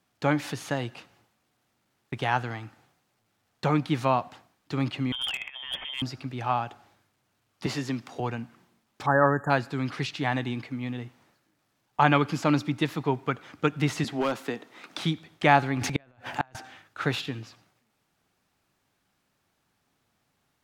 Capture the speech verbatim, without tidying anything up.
Don't forsake the gathering. Don't give up doing community. It can be hard. This is important. Prioritize doing Christianity and community. I know it can sometimes be difficult, but, but this is worth it. Keep gathering together as Christians.